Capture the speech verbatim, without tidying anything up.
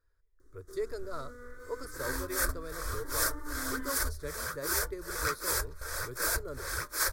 ప్రత్యేకంగా ఒక సౌకర్యవంతమైన సోఫా, ఇంకా ఒక స్టడీ డైనింగ్ టేబుల్ కోసం వెతుకుతున్నాను.